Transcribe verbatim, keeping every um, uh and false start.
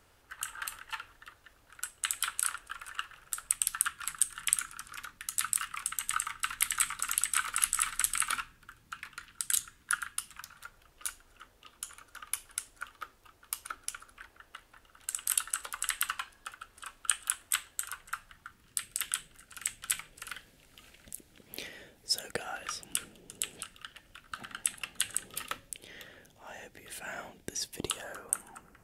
So guys, I hope you found this video